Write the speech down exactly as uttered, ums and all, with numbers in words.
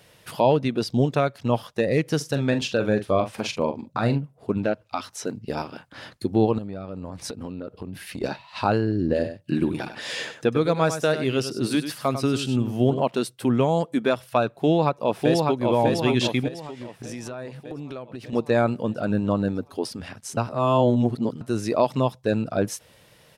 Die Frau, die bis Montag noch der älteste Mensch der Welt war, verstorben. hundertachtzehn Jahre. Geboren im Jahre neunzehnhundertvier. Halleluja. Der Bürgermeister ihres südfranzösischen Wohnortes Toulon, Hubert Falco, hat auf Facebook über Henri geschrieben, sie sei unglaublich modern und eine Nonne mit großem Herzen. Ach, oh, nannte sie auch noch, denn als